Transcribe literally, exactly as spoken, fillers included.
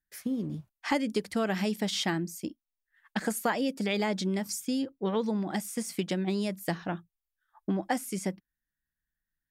فيني. هذه الدكتورة هيفا الشامسي، أخصائية العلاج النفسي وعضو مؤسس في جمعية زهرة ومؤسسة